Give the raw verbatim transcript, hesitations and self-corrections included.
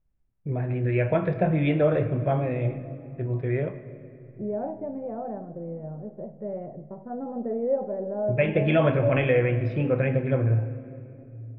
Más lindo. ¿Y a cuánto estás viviendo ahora? Disculpame de, de Montevideo. Y ahora estoy a media hora de Montevideo. Es, este, pasando Montevideo por el lado de Punta veinte del kilómetros, Este. ponele veinticinco, treinta kilómetros.